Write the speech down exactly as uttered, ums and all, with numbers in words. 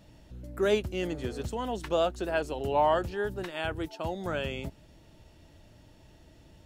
Great images. It's one of those bucks that has a larger than average home range.